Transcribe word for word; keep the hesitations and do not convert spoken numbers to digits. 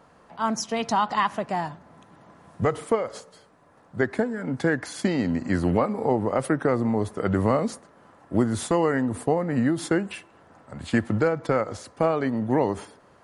On Straight Talk Africa. But first, the Kenyan tech scene is one of Africa's most advanced, with soaring phone usage and cheap data spurring growth